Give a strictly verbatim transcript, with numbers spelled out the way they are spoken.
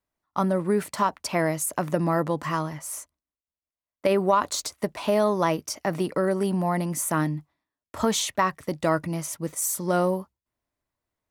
on the rooftop terrace of the marble palace. They watched the pale light of the early morning sun push back the darkness with slow,